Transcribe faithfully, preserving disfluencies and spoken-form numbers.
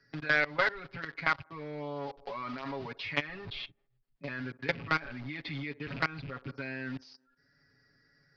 The regulatory capital uh, number will change, and the different year-to-year difference represents